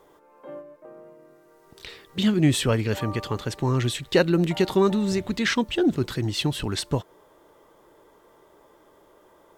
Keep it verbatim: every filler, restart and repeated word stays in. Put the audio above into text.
Bienvenue sur Aligre F M quatre-vingt-treize point un, je suis Cad, l'homme du quatre-vingt-douze, vous écoutez Championne, votre émission sur le sport.